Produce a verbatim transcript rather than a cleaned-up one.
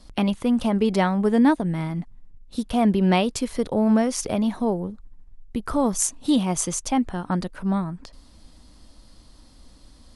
Anything can be done with another man. He can be made to fit almost any hole, because he has his temper under command.